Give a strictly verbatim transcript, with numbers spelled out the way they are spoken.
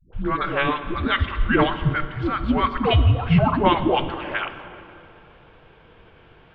Gonna have an extra three dollars and fifty cents, so that's a couple more short, about a buck and a half.